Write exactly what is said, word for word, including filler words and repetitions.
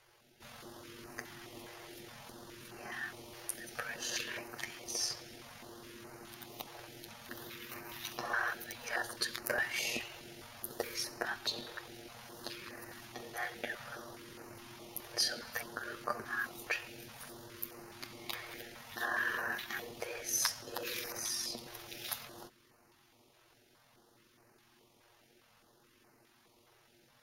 Yeah, a brush like this. Um, you have to push this button, and then there will something will come out. Uh, and this is